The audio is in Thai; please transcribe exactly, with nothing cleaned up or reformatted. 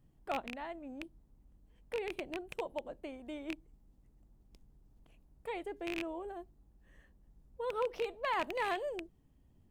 ก่อนหน้านี้ก็ยังเห็นน้ำถั่วปกติดีใครจะไปรู้ล่ะว่าเขาคิดแบบนั้น